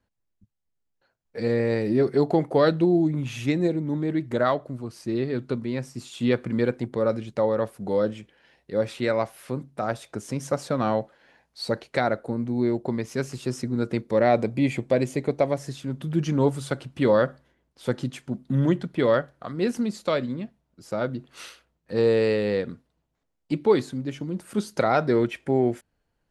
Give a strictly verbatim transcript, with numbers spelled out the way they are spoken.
É, eu, eu concordo em gênero, número e grau com você. Eu também assisti a primeira temporada de Tower of God. Eu achei ela fantástica, sensacional. Só que, cara, quando eu comecei a assistir a segunda temporada, bicho, parecia que eu tava assistindo tudo de novo, só que pior. Só que, tipo, muito pior. A mesma historinha, sabe? É, E, pô, isso me deixou muito frustrado. Eu, tipo.